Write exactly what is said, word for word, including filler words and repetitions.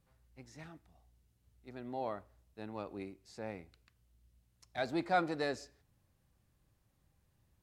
example, even more than what we say. As we come to this